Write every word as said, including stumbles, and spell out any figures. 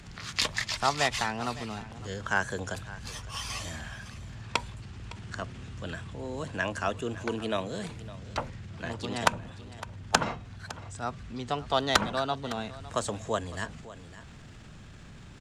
ซับแบกกลางกันเราพูดหน่อยเดี๋ยวพาเครื่องก่อนครับพูดนะโอ้ยหนังขาวจูนพูนพี่น้องเอ้ยน่ากินครับมีต้องตอนใหญ่กันด้วยเนาะพูดหน่อยพอสมควรนี่ละ